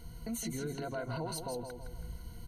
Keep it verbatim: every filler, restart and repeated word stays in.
Einzige, der beim Hausbau